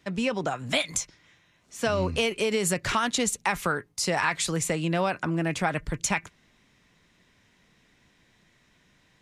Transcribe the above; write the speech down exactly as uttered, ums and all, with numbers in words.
be able to vent. So mm. it, it is a conscious effort to actually say, you know what, I'm going to try to protect